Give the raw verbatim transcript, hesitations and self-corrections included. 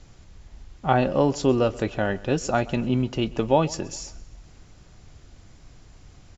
I also love the characters I can imitate the voices.